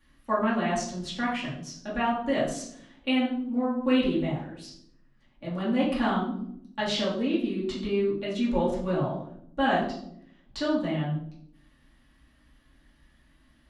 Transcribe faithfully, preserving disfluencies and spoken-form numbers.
for my last instructions about this and more weighty matters. And when they come, I shall leave you to do as you both will. But till then,